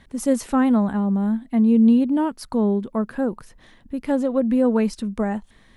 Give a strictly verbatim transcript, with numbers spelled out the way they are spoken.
This is final, Alma, and you need not scold or coax, because it would be a waste of breath.